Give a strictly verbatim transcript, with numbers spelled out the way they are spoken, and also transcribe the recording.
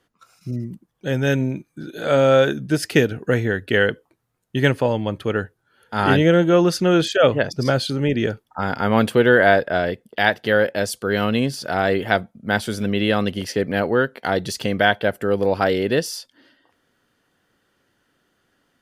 And then uh, this kid right here, Garrett, you're going to follow him on Twitter. Uh, and you're going to go listen to his show, yes. The Masters of the Media. Uh, I'm on Twitter at uh, at Garrett S. Briones. I have Masters of the Media on the Geekscape Network. I just came back after a little hiatus.